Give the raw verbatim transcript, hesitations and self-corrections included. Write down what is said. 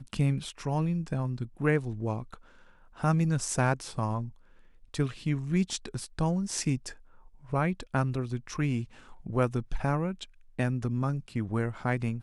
came strolling down the gravel walk, humming a sad song, till he reached a stone seat right under the tree where the parrot and the monkey were hiding.